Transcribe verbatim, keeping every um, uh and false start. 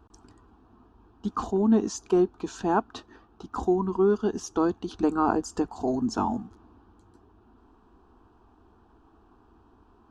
Die Krone ist gelb gefärbt, die Kronröhre ist deutlich länger als der Kronsaum.